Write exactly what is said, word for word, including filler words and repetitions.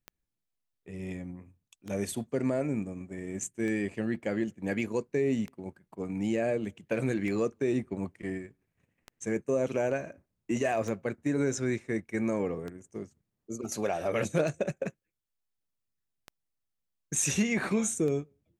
Em, la de Superman, en donde este Henry Cavill tenía bigote y como que con I A le quitaron el bigote y como que se ve toda rara. Y ya, o sea, a partir de eso dije que no, brother, esto es, es basura, la verdad. Sí, justo.